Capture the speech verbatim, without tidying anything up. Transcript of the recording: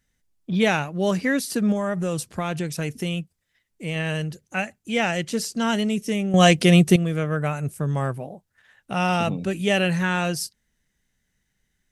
Yeah, well, here's to more of those projects, I think. And I, yeah, it's just not anything like anything we've ever gotten from Marvel. Uh, mm-hmm. But yet it has